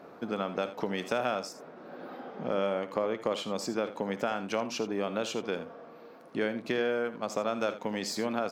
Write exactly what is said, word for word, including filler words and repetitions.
میدونم در کمیته هست، کار کارشناسی در کمیته انجام شده یا نشده، یا اینکه مثلا در کمیسیون هست